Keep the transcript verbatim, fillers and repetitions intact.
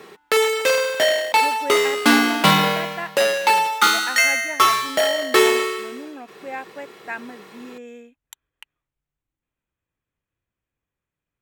Dzogoe aɖe le axadzi axadzi na wo nɔewo le nuŋlɔkpea ƒe tame vie.